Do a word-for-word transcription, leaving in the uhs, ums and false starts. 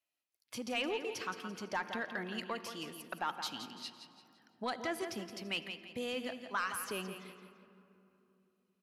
Today we'll be talking to Doctor Ernie Ortiz about change. What does it take to make big, lasting